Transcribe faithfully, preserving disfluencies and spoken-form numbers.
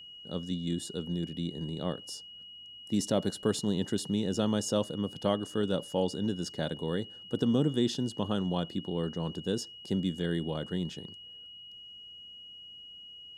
of the use of nudity in the arts. These topics personally interest me, as I myself am a photographer that falls into this category, but the motivations behind why people are drawn to this can be very wide-ranging.